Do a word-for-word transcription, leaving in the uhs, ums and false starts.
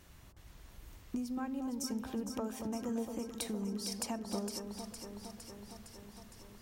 These monuments include both megalithic tombs, temples,